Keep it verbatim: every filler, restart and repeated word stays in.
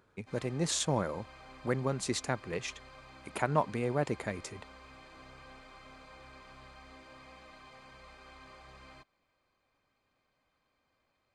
but in this soil, when once established, it cannot be eradicated.